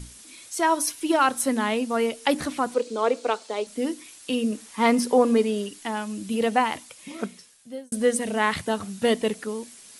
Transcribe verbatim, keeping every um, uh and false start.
Selfs veeartseny waar jy uitgevat word na die praktyk toe en hands-on met die um, diere werk. Dis dis regtig bitter cool.